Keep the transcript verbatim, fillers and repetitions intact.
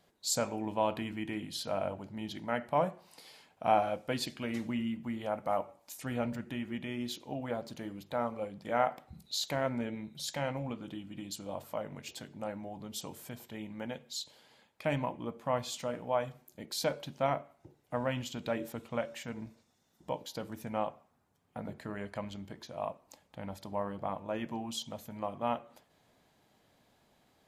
sell all of our D V Ds uh, with Music Magpie. Uh, basically, we, we had about three hundred D V Ds. All we had to do was download the app, scan them, scan all of the D V Ds with our phone, which took no more than sort of fifteen minutes. Came up with a price straight away, accepted that, arranged a date for collection, boxed everything up, and the courier comes and picks it up. Don't have to worry about labels, nothing like that.